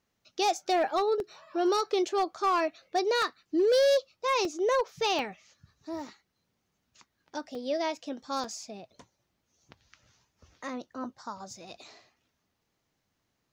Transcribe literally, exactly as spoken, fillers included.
gets their own remote control car, but not me? That is no fair. Okay, you guys can pause it. I mean, unpause it.